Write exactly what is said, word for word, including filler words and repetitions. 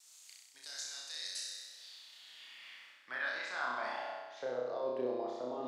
Mitä sinä teet? Meidän isämme söivät autiomaassa